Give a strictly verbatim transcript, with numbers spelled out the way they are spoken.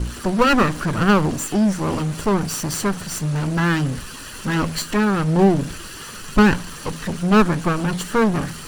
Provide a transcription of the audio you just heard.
The weather could always easily influence the surface of my mind, my external mood, but it could never go much further.